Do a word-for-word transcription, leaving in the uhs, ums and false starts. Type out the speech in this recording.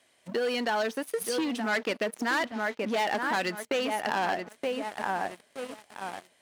billion dollars. This is huge market. That's not yet a crowded space. Uh, space. Uh,